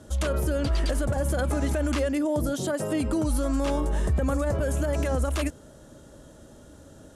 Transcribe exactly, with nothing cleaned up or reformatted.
Stöpseln, es wird besser für dich, wenn du dir in die Hose scheißt wie Gusemo. Denn mein Rap ist lecker, saftig.